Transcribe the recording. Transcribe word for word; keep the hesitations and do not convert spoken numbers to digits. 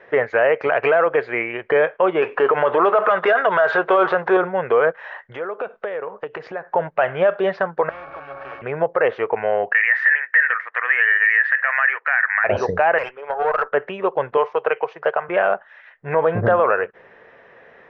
Piensa, ¿eh? Cla- claro que sí. Que, oye, que como tú lo estás planteando, me hace todo el sentido del mundo, ¿eh? Yo lo que espero es que si las compañías piensan poner como que el mismo precio, como quería hacer Nintendo los otros días, que quería sacar Mario Kart, Ah, Mario sí. Kart es el mismo juego repetido con dos o tres cositas cambiadas, noventa Ujú. dólares.